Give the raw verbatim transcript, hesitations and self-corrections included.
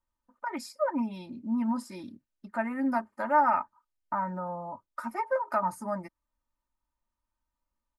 やっぱりシドニーにもし行かれるんだったら、あの、カフェ文化がすごいんです。